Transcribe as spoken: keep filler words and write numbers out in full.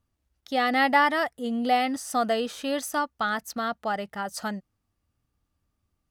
Canada र England सधैँ शीर्ष पाँचमा परेका छन्।